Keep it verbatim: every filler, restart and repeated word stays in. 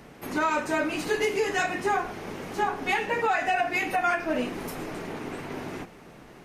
চ চ মিষ্টি দিদিও যাবে, চ চ বেলটা কই, দাঁড়া বেলটা বার করি।